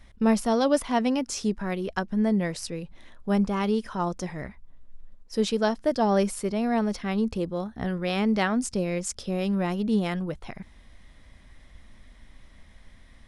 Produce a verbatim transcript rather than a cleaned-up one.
Marcella was having a tea party up in the nursery when Daddy called to her. So she left the dollies sitting around the tiny table and ran downstairs carrying Raggedy Ann with her.